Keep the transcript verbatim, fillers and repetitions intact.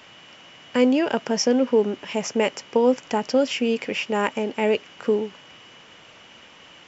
I knew A Person Who has Met Both Dato Sri Krishna and Eric Khoo